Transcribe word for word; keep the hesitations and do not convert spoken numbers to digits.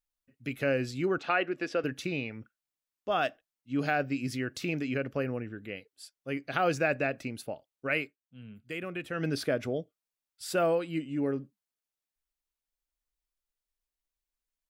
because you were tied with this other team, but you had the easier team that you had to play in one of your games. Like, how is that that team's fault, right? Mm. They don't determine the schedule. So you, you are